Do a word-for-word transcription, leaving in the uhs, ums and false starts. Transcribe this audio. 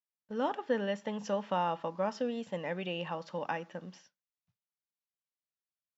A lot of the listings so far are for groceries and everyday household items.